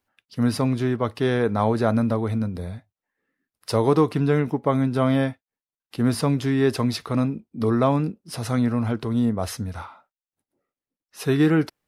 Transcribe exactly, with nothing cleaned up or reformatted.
김일성주의밖에 나오지 않는다고 했는데 적어도 김정일 국방위원장의 김일성주의의 정식화는 놀라운 사상이론 활동이 맞습니다. 세계를